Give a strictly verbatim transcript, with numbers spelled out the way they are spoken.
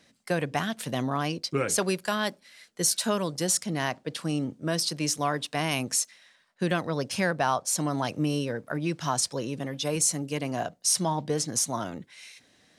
go to bat for them, right? Right. So we've got this total disconnect between most of these large banks who don't really care about someone like me or, or you possibly even, or Jason getting a small business loan.